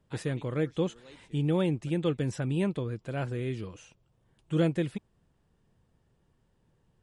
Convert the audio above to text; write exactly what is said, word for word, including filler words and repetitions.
que sean correctos y no entiendo el pensamiento detrás de ellos. Durante el fin